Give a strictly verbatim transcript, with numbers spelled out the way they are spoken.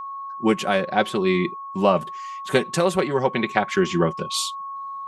which I absolutely loved. So tell us what you were hoping to capture as you wrote this.